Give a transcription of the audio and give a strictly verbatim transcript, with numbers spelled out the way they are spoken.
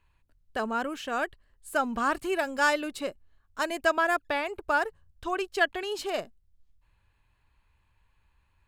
તમારું શર્ટ સંભારથી રંગાયેલું છે અને તમારા પેન્ટ પર થોડી ચટણી છે.